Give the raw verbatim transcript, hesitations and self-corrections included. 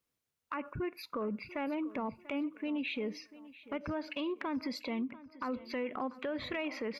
Atwood scored seven top ten finishes, but was inconsistent outside of those races.